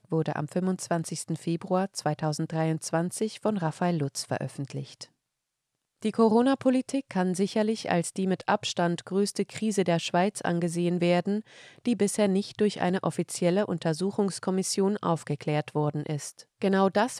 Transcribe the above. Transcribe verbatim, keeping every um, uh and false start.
wurde am fünfundzwanzigsten Februar zweitausenddreiundzwanzig von Raphael Lutz veröffentlicht. Die Corona-Politik kann sicherlich als die mit Abstand größte Krise der Schweiz angesehen werden, die bisher nicht durch eine offizielle Untersuchungskommission aufgeklärt worden ist. Genau das